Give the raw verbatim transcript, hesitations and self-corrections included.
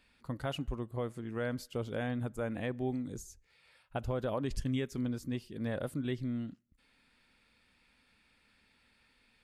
Concussion-Protokoll für die Rams. Josh Allen hat seinen Ellbogen, ist, hat heute auch nicht trainiert, zumindest nicht in der öffentlichen